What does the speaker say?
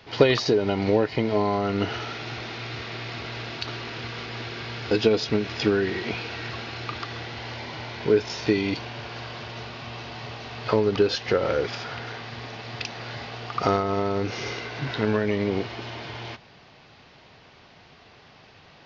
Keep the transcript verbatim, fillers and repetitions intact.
placed it, and I'm working on adjustment three with the on the disk drive. Um, I'm running